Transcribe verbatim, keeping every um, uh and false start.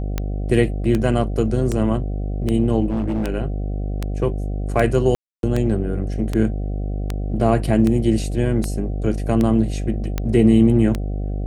direkt birden atladığın zaman neyin ne olduğunu bilmeden çok faydalı olduğuna inanıyorum. Çünkü daha kendini geliştirememişsin. Pratik anlamda hiçbir deneyimin yok.